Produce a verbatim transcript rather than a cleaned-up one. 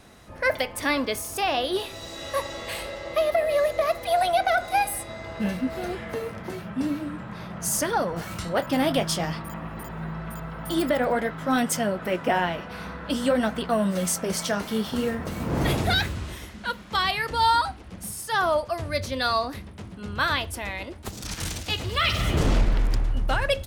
Perfect time to say... I have a really bad feeling about this. So, what can I get ya? You better order pronto, big guy. You're not the only space jockey here. A fireball? So original. My turn. Ignite! Barbecue!